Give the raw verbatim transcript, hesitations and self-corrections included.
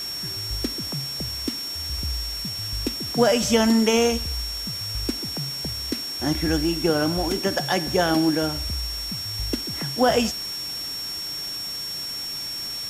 Wa isyande. Ang sulagi jara mo kita tak ajar mo dah. Wa is